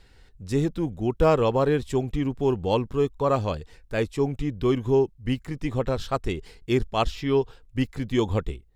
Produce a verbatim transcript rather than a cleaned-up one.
যেহেতু গোটা রবারের চোঙটির উপর বল প্রয়োগ করা হয়, তাই চোঙটির দৈর্ঘ্য বিকৃতি ঘটার সাথে এর পার্শ্বীয় বিকৃতিও ঘটে